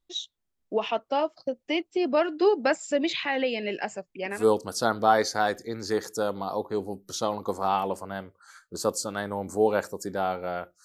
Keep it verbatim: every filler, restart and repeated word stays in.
وحطها في خطتي برضو بس مش حاليا للأسف. يعني vult met zijn wijsheid, inzichten, maar ook heel veel persoonlijke verhalen van hem. Dus dat is een enorm voorrecht dat hij daar uh,